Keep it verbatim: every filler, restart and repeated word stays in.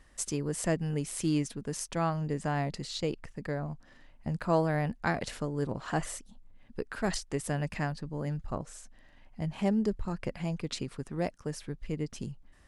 Steve was suddenly seized with a strong desire to shake the girl and call her an artful little hussy, but crushed this unaccountable impulse, and hemmed a pocket handkerchief with reckless rapidity,